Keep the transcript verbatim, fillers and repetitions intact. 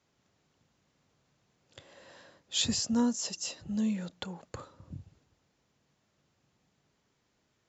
шестнадцать на ютуб